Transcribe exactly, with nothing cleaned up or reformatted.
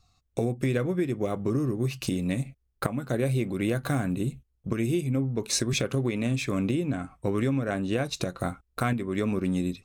Obupiira bubiri bwa bururu buhikiine, kamwe kari ahaiguru y'akandi, buri haihi n'obubokisi bushatu obwine enshondo ina oburi omu rangi ya kitaka kandi buri omu runyiriri.